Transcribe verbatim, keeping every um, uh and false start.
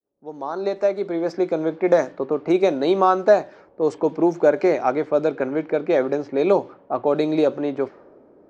वो मान लेता है कि प्रीवियसली कन्विक्टेड है तो तो ठीक है, नहीं मानता है तो उसको प्रूव करके आगे फर्दर कन्विक्ट करके एविडेंस ले लो, अकॉर्डिंगली अपनी जो